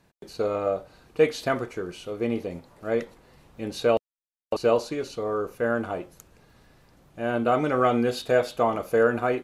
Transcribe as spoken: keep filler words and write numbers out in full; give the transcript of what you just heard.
It uh, takes temperatures of anything, right, in Celsius or Fahrenheit. And I'm going to run this test on a Fahrenheit